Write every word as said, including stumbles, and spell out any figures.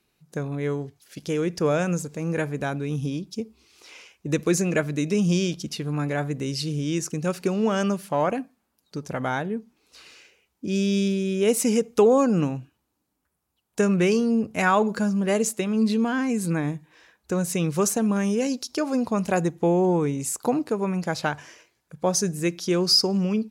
Então, eu fiquei oito anos até engravidar do Henrique. E depois eu engravidei do Henrique, tive uma gravidez de risco. Então, eu fiquei um ano fora do trabalho. E esse retorno também é algo que as mulheres temem demais, né? Então, assim, vou ser mãe, e aí, o que, que eu vou encontrar depois? Como que eu vou me encaixar? Eu posso dizer que eu sou muito